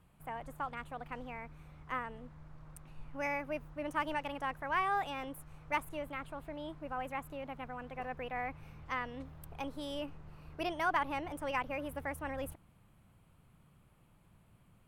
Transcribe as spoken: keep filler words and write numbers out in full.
So it just felt natural to come here. Um, We're, we've, we've been talking about getting a dog for a while, and rescue is natural for me. We've always rescued. I've never wanted to go to a breeder. Um, and he, we didn't know about him until we got here. He's the first one released.